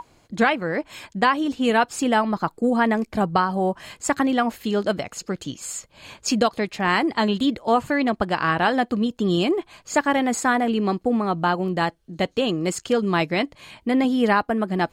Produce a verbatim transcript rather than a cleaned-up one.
driver dahil hirap silang makakuha ng trabaho sa kanilang field of expertise. Si Doctor Tran ang lead author ng pag-aaral na tumitingin sa karanasan ng limampung mga bagong dat- dating na skilled migrant na nahihirapan maghanap